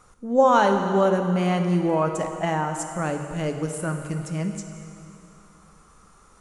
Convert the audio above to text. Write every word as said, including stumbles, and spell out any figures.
"Why, what a man you are to ask!" cried Peg with some contempt.